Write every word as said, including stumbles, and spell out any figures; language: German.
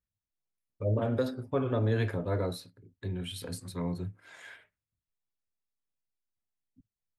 Bei meinem besten Freund in Amerika, da gab es indisches Essen zu Hause.